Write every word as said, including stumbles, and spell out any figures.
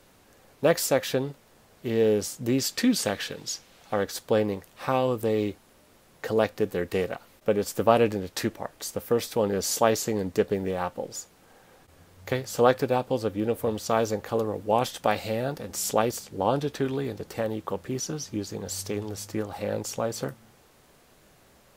Next section is these two sections are explaining how they collected their data, but it's divided into two parts. The first one is slicing and dipping the apples. Okay, selected apples of uniform size and color are washed by hand and sliced longitudinally into ten equal pieces using a stainless steel hand slicer.